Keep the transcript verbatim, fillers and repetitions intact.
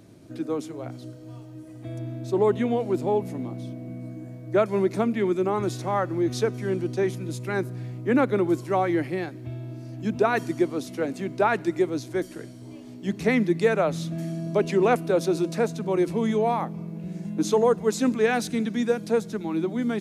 to those who ask. So, Lord, you won't withhold from us. God, when we come to you with an honest heart and we accept your invitation to strength, you're not going to withdraw your hand. You died to give us strength. You died to give us victory. You came to get us, but you left us as a testimony of who you are. And so, Lord, we're simply asking to be that testimony, that we may